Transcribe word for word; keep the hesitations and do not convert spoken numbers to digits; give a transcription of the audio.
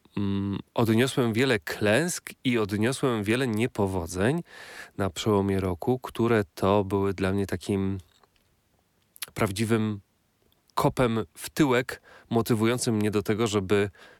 mm, odniosłem wiele klęsk i odniosłem wiele niepowodzeń na przełomie roku, które to były dla mnie takim prawdziwym kopem w tyłek, motywującym mnie do tego, żeby